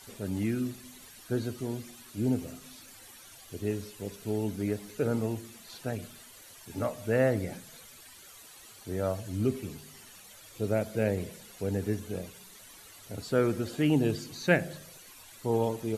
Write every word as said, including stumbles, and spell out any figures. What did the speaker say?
a new physical universe. It is what's called the eternal state. It's not there yet. We are looking to that day when it is there. And so the scene is set for the